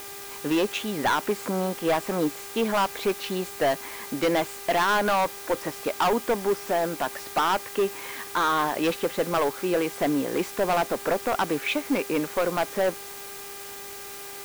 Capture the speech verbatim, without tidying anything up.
větší zápisník. Já jsem ji stihla přečíst dnes ráno po cestě autobusem, pak zpátky a ještě před malou chvíli jsem ji listovala, to proto, aby všechny informace